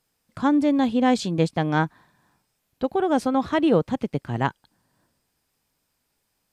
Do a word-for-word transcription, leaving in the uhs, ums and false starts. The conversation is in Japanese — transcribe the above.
完全な避雷針でしたが、ところがその針を立ててから、